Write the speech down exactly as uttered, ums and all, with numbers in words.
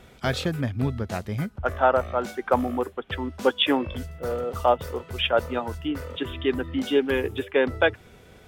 अरशद महमूद बताते हैं, अठारह साल से कम उम्र बच्चों बच्चियों की खास तौर पर शादियां होती हैं, जिसके नतीजे में जिसका इम्पैक्ट